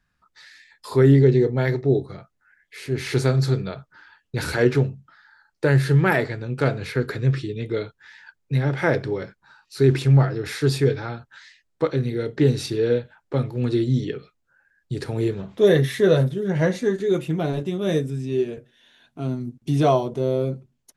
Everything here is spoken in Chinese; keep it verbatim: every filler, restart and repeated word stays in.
和一个这个 MacBook 是十三寸的，你还重，但是 Mac 能干的事儿肯定比那个那个 iPad 多呀，所以平板就失去了它办那个便携办公的这个意义了。你同意吗？对，是的，就是还是这个平板的定位自己，嗯，比较的。